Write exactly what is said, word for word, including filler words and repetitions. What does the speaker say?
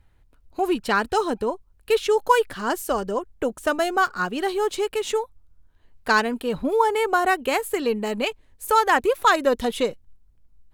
હું વિચારતો હતો કે શું કોઈ ખાસ સોદો ટૂંક સમયમાં આવી રહ્યો છે કે શું, કારણ કે હું અને મારા ગેસ સિલિન્ડરને સોદાથી ફાયદો થશે.